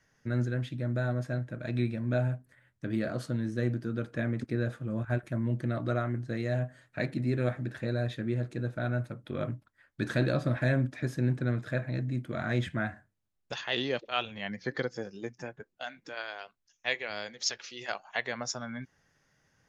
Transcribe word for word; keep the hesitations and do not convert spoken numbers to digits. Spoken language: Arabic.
إن انزل امشي جنبها مثلا، طب اجري جنبها، طب هي اصلا ازاي بتقدر تعمل كده، فلو هل كان ممكن اقدر اعمل زيها. حاجات كتير الواحد بيتخيلها شبيهة لكده فعلا، فبتبقى بتخلي اصلا احيانا بتحس ان انت لما تتخيل الحاجات دي تبقى عايش معاها. ده حقيقة فعلا، يعني فكرة اللي انت تبقى انت حاجة نفسك فيها او حاجة مثلا